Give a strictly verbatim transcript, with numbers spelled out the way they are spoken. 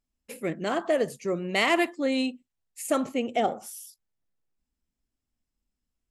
different, not that it's dramatically something else.